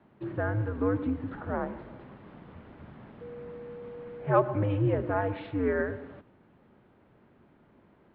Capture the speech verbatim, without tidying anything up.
Son, the Lord Jesus Christ, help me as I share